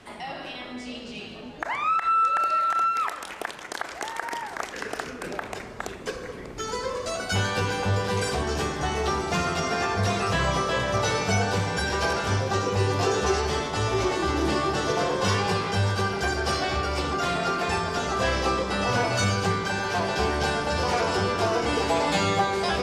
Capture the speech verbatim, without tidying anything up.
O M G G.